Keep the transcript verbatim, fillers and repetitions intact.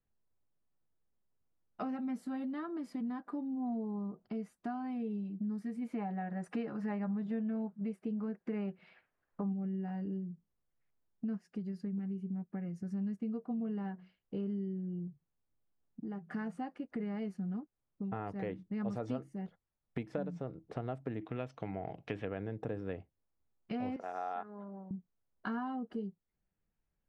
O sea, me suena, me suena como esto de, no sé si sea, la verdad es que, o sea, digamos, yo no distingo entre como la, el- no, es que yo soy malísima para eso, o sea, no distingo como la, el, la casa que crea eso, ¿no? Como, o Ah, ok. sea, O digamos, sea, son Pixar. Pixar Mm. son, son las películas como que se ven en tres D. O sea, Eso. Ah, ok.